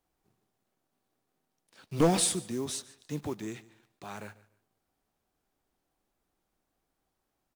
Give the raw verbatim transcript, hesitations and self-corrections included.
Nosso Deus tem poder para